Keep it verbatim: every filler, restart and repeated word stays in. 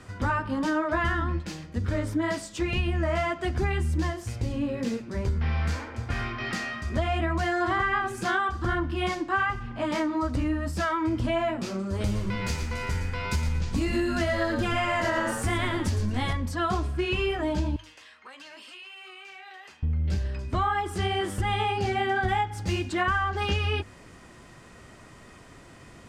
Rocking around the Christmas tree, let the Christmas spirit ring. Later we'll have some pumpkin pie and we'll do some caroling. You will get a sentimental feeling when you hear voices singing, let's be jolly.